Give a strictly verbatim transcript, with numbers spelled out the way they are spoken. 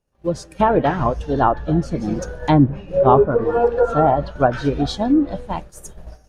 was carried out without incident, and the government said radiation effects